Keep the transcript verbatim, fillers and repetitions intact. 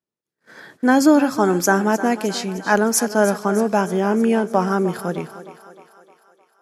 نه زهره خانم زحمت نکشین، الان ستاره خانم و بقیه هم میان با هم میخوریم.